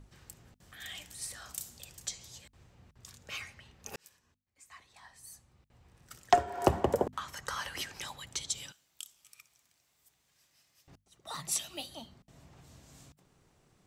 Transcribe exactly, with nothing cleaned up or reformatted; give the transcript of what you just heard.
I'm so into you. Marry me. Is that a yes? Avocado, you know what to do. Sponsor me.